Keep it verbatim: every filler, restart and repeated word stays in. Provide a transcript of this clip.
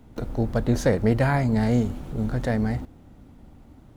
แต่กูปฏิเสธไม่ได้ไงมึงเข้าใจไหม